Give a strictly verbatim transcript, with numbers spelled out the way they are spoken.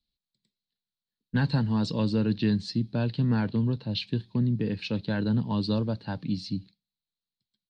نه تنها از آزار جنسی بلکه مردم رو تشویق کنیم به افشا کردن آزار و تبعیضی.